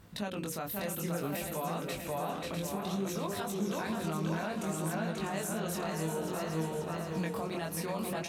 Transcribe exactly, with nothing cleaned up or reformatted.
hat und das war Festival und Sport. Und das wurde hier so krass gut angenommen. Ne? Dieses Metallse, das war so eine Kombination von